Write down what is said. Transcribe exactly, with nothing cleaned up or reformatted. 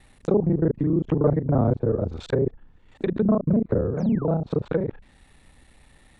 Though he refused to recognize her as a state, it did not make her any less a state.